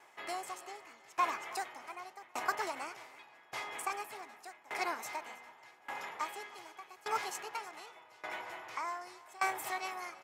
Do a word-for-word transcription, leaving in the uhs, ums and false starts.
停車していたからちょっと離れとってことやな。探すのにちょっと苦労したで。焦ってまた立ちボケしてたよね。葵ちゃん、それは